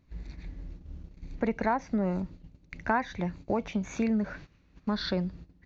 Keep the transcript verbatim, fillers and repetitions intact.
прекрасную кашля очень сильных машин